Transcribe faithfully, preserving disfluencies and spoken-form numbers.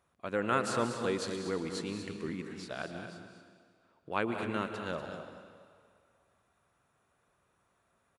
Are there not some places where we seem to breathe sadness? Why we cannot tell.